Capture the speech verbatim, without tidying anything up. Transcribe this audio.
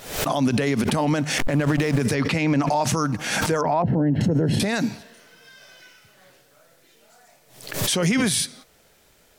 on the Day of Atonement and every day that they came and offered their offerings for their sin. So he was